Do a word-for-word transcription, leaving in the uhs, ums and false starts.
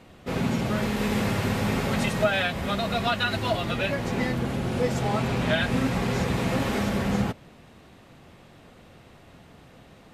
Which is where, can I not go right down the bottom of it? Get to the end of this one. Yeah.